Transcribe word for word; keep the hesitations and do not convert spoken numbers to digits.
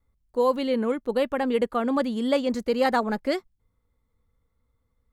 கோவிலினுள் புகைப்படம் எடுக்க அனுமதி இல்லை என்று தெரியாதா உனக்கு?